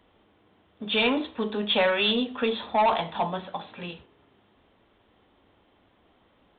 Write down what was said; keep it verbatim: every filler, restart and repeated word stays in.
James Puthucheary, Chris Hall, and Thomas Oxley.